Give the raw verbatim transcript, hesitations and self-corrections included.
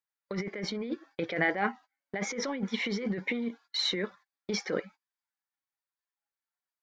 Aux États-Unis et Canada, la saison est diffusée depuis sur History.